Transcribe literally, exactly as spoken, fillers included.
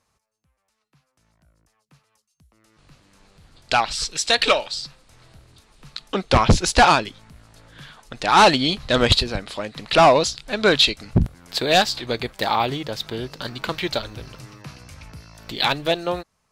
Das ist der Klaus. Und das ist der Ali. Und der Ali, der möchte seinem Freund dem Klaus ein Bild schicken. Zuerst übergibt der Ali das Bild an die Computeranwendung. Die Anwendung